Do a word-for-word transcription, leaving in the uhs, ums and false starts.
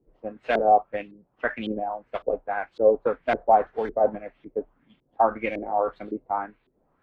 and set up and check an email and stuff like that. So, so that's why it's forty-five minutes, because it's hard to get an hour of somebody's time.